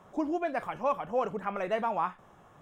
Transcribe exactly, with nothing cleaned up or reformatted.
คุณพูดเป็นแต่ขอโทษขอโทษคุณทำอะไรได้บ้างวะ